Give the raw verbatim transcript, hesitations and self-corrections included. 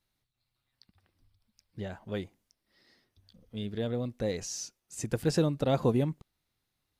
Ya, voy. Mi primera pregunta es, si te ofrecen un trabajo bien